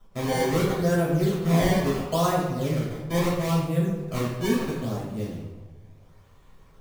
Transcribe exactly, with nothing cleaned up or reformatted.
And the living men of his call despise him, and put upon him, and crucified him.